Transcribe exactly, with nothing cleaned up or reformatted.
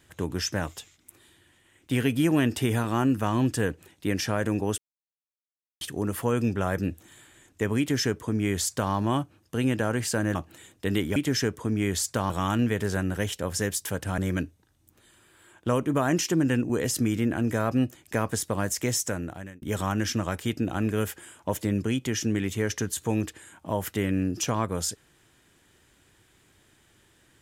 gesperrt. Die Regierung in Teheran warnte, die Entscheidung Großbritanniens nicht ohne Folgen bleiben. Der britische Premier Starmer bringe dadurch seine, denn der britische Premier Starmer werde sein Recht auf Selbstverteidigung nehmen. Laut übereinstimmenden U S-Medienangaben gab es bereits gestern einen iranischen Raketenangriff auf den britischen Militärstützpunkt auf den Chagos.